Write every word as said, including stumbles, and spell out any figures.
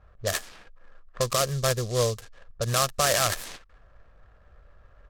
Yes, forgotten by the world, but not by us.